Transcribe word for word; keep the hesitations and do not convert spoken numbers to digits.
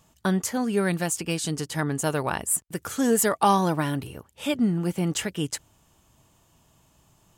Until your investigation determines otherwise, the clues are all around you, hidden within tricky... T-